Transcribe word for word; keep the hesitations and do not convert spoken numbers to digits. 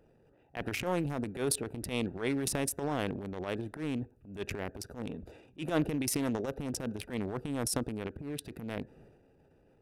After showing how the ghosts are contained, Ray recites the line, "When the light is green, the trap is clean." Egon can be seen on the left-hand side of the screen working on something that appears to connect